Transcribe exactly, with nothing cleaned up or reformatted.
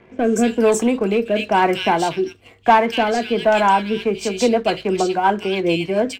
संघर्ष रोकने को लेकर कार्यशाला हुई। कार्यशाला के दौरान विशेषज्ञ ने पश्चिम बंगाल के रेंजर्स